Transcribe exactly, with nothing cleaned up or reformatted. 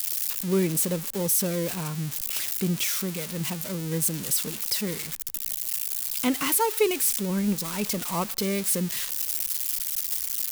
wounds that have also um, been triggered and have arisen this week too. And as I've been exploring light and optics and